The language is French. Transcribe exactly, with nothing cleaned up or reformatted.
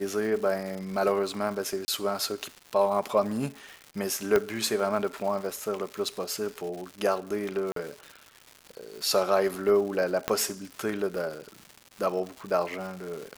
plaisir, ben, malheureusement, ben, c'est souvent ça qui part en premier. Mais le but, c'est vraiment de pouvoir investir le plus possible pour garder là, euh, ce rêve-là ou la, la possibilité là, de, d'avoir beaucoup d'argent là,